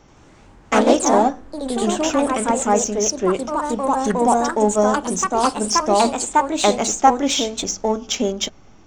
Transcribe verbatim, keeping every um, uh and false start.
And later, controlled advertising spirit, he bought over and stopped and established his own change